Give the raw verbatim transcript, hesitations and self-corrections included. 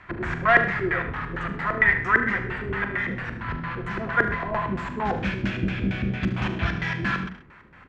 Friendship is a permanent agreement between nations. It's nothing off the scope.